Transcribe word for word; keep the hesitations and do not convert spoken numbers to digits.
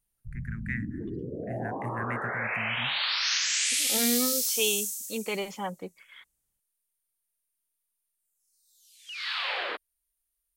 que creo que es la, es la meta para todos, ¿no? Mm, sí, interesante.